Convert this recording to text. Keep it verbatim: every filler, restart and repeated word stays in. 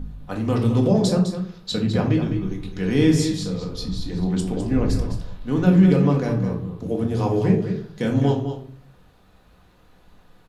à l'image d'un Dobronx, hein, ça lui permet de récupérer s'il si si, si y a une mauvaise tournure, et cetera. Mais on a vu également, quand même, pour revenir à Roré, qu'à un moment,